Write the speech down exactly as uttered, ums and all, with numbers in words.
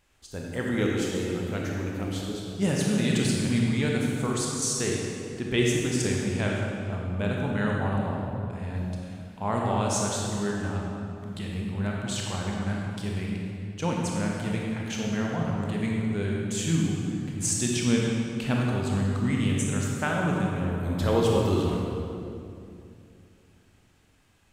than every other state in the country when it comes to this? Yeah, it's really interesting. I mean, we are the first state to basically say we have a medical marijuana law, and our law is such that we're not getting, we're not prescribing, we're not giving joints, we're not giving actual marijuana. We're giving the two constituent chemicals or ingredients that are found within marijuana. And tell us what those are.